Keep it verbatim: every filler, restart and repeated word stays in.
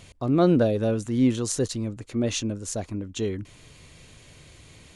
On Monday there was the usual sitting of the Commission of the second of June.